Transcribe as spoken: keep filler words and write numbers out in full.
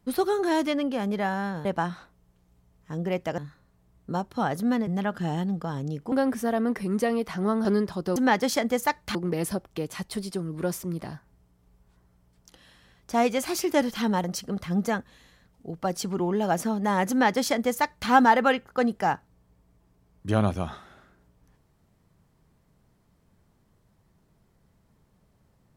도서관 가야 되는 게 아니라 그래봐. 안 그랬다가 마포 아줌마는 만나러 가야 하는 거 아니고. 순간 그 사람은 굉장히 당황하는 더더욱 아줌마 아저씨한테 싹 다 매섭게 자초지종을 물었습니다. 자, 이제 사실대로 다 말은 지금 당장 오빠 집으로 올라가서 나 아줌마 아저씨한테 싹 다 말해버릴 거니까. 미안하다.